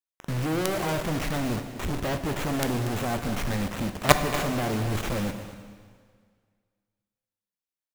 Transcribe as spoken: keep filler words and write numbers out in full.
You're often trying to keep up with somebody who's often trying to keep up with somebody who's trying to